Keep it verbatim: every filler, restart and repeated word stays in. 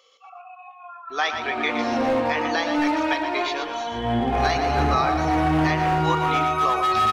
like crickets and like expectations, like lizards and four-leaf clouds.